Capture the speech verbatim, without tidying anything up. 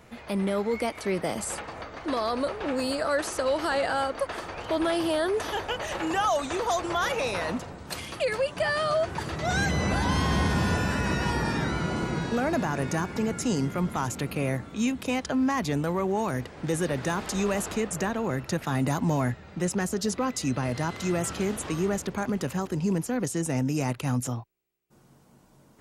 and know we'll get through this. Mom, we are so high up. Hold my hand. No, you hold my hand. Here we go. Learn about adopting a teen from foster care. You can't imagine the reward. Visit adopt U S kids dot org to find out more. This message is brought to you by Adopt U S Kids, the U S Department of Health and Human Services, and the Ad Council.